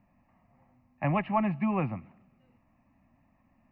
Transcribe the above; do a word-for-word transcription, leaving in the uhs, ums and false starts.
And which one is dualism?